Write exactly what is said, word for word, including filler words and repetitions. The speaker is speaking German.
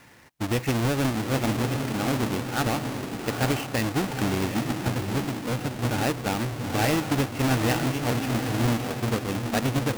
sehr vielen Hörerinnen und Hörern wirklich genauso geht. Aber jetzt habe ich dein Buch gelesen und fand es wirklich äußerst unterhaltsam, weil du das Thema sehr anschaulich und persönlich auch rüberbringst, weil dir dieser